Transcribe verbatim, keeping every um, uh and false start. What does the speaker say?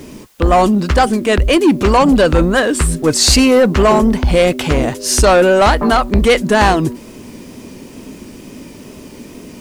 Blonde doesn't get any blonder than this, with sheer blonde hair care. So lighten up and get down.